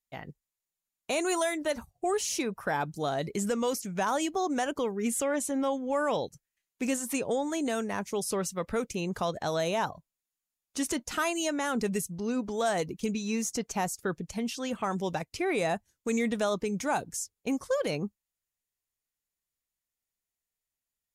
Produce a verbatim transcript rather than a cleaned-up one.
again. And we learned that horseshoe crab blood is the most valuable medical resource in the world because it's the only known natural source of a protein called L A L. Just a tiny amount of this blue blood can be used to test for potentially harmful bacteria when you're developing drugs, including